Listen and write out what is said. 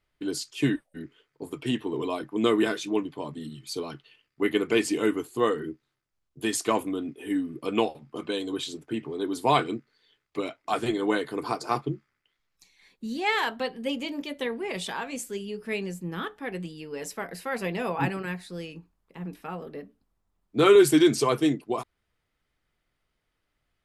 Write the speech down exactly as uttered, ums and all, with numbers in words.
queue of the people that were like, well, no, we actually want to be part of the E U. So like, we're going to basically overthrow this government who are not obeying the wishes of the people. And it was violent, but I think in a way it kind of had to happen. Yeah, but they didn't get their wish. Obviously, Ukraine is not part of the E U. As far as, far as I know, I don't actually, I haven't followed it. No, no, they didn't. So I think what